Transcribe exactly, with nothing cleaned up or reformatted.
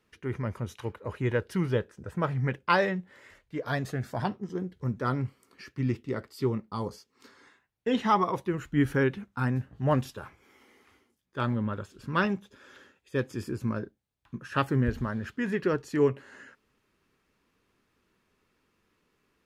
durch mein Konstrukt auch hier dazusetzen. Das mache ich mit allen, die einzeln vorhanden sind, und dann spiele ich die Aktion aus. Ich habe auf dem Spielfeld ein Monster. Sagen wir mal, das ist meins. Ich setze es jetzt mal, schaffe mir jetzt mal eine Spielsituation.